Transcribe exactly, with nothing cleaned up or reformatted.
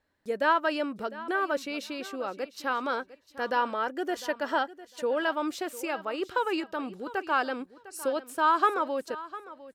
यदा वयं भग्नावशेषेषु अगच्छाम तदा मार्गदर्शकः चोळवंशस्य वैभवयुतं भूतकालं सोत्साहम् अवोचत्।